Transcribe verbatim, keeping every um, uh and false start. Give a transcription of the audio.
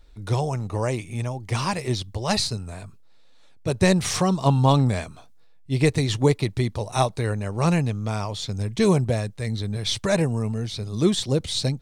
going great. You know, God is blessing them. But then from among them, you get these wicked people out there, and they're running their mouths, and they're doing bad things, and they're spreading rumors, and loose lips sink